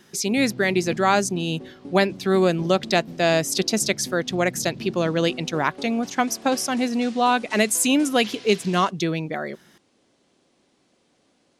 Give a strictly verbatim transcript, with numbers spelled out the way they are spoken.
A B C News' Brandy Zadrozny went through and looked at the statistics for to what extent people are really interacting with Trump's posts on his new blog, and it seems like it's not doing very well.